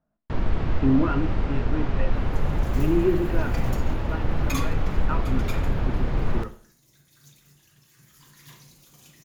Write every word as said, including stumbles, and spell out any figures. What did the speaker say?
In one, we agreed that many years ago, like some alchemist, which is